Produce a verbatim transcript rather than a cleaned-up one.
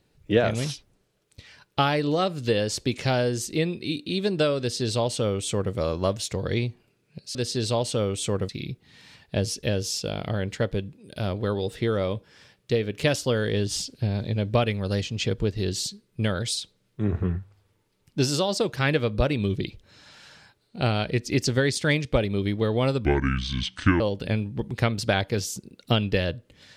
Yes. I love this because in even though this is also sort of a love story, this is also sort of as as uh, our intrepid uh, werewolf hero, David Kessler, is uh, in a budding relationship with his nurse. Mm-hmm. This is also kind of a buddy movie. Uh, it's it's a very strange buddy movie where one of the buddies is killed and comes back as undead.